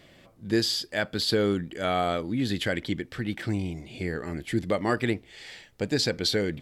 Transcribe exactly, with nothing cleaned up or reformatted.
This episode, uh, we usually try to keep it pretty clean here on The Truth About Marketing, but this episode